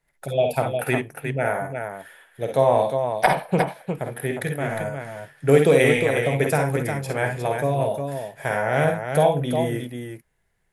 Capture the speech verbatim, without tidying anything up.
ก็ทำคลิปขึ้นมาแล้วก็ ทำคลิปขึ้นมาโดยตัวเองไม่ต้องไปจ้างคนอื่นใช่ไหมเราก็หากล้องดี